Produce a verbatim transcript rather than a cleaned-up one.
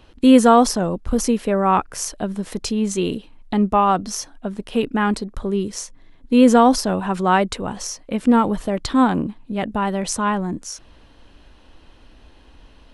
These also, Pussy Ferox of the Fatizi and Bobs of the Cape-mounted police, these also have lied to us, if not with their tongue, yet by their silence.